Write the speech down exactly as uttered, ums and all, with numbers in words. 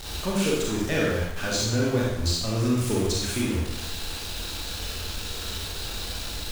Conflict with Error has no weapons other than thought and feeling.